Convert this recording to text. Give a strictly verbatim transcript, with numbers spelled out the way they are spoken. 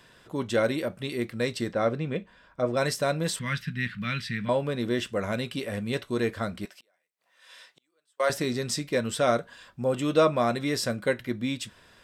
को जारी अपनी एक नई चेतावनी में अफगानिस्तान में स्वास्थ्य देखभाल सेवाओं में निवेश बढ़ाने की अहमियत को रेखांकित किया है। यूएन स्वास्थ्य एजेंसी के अनुसार मौजूदा मानवीय संकट के बीच